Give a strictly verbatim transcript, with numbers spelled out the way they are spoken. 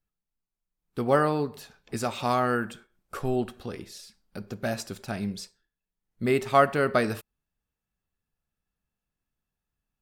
The world is a hard, cold place at the best of times, made harder by the